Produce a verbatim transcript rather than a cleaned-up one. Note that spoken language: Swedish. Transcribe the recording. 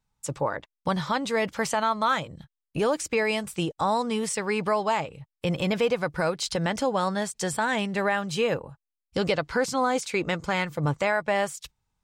support, one hundred percent online. You'll experience the all-new Cerebral Way, an innovative approach to mental wellness designed around you. You'll get a personalized treatment plan from a therapist,